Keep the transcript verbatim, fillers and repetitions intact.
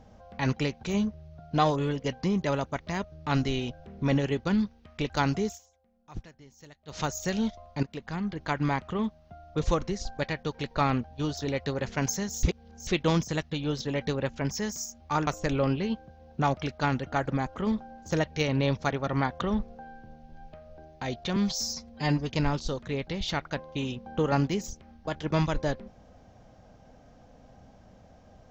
and click OK. Now we will get the developer tab on the menu ribbon. Click on this. After this, select the first cell and click on record macro. Before this, better to click on use relative references. If we don't select use relative references, all cell only. Now click on record macro. Select a name for your macro, items, and we can also create a shortcut key to run this. But remember that